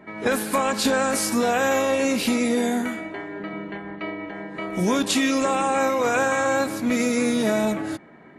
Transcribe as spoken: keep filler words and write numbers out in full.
If I just lay here, would you lie with me? And